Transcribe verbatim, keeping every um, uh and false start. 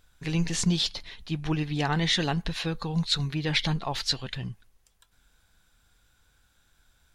gelingt es nicht, die bolivianische Landbevölkerung zum Widerstand aufzurütteln.